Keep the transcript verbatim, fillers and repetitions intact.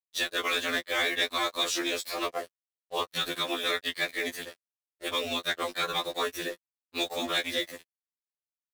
ଯେତେବେଳେ ଜଣେ ଗାଇଡ୍ ଏକ ଆକର୍ଷଣୀୟ ସ୍ଥାନ ପାଇଁ ଅତ୍ୟଧିକ ମୂଲ୍ୟର ଟିକେଟ୍ କିଣିଥିଲେ ଏବଂ ମୋତେ ଟଙ୍କା ଦେବାକୁ କହିଥିଲେ, ମୁଁ ଖୁବ୍ ରାଗି ଯାଇଥିଲି।